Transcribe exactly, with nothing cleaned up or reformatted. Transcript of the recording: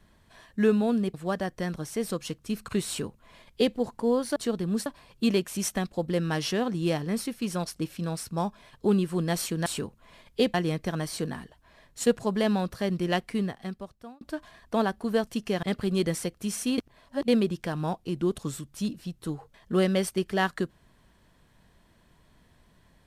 Le monde n'est pas en voie d'atteindre ses objectifs cruciaux. Et pour cause des Moussa, il existe un problème majeur lié à l'insuffisance des financements au niveau national et international. Ce problème entraîne des lacunes importantes dans la couverture imprégnée d'insecticides, des médicaments et d'autres outils vitaux. L'O M S déclare que